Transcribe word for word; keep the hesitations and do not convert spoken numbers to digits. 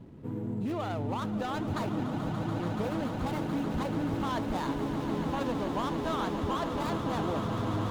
You are Locked On Titans, your daily Tennessee Titans podcast, part of the Locked On Podcast Network.